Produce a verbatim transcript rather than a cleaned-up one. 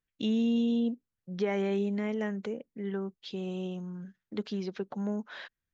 Y ya de ahí en adelante lo que, mm, lo que hice fue como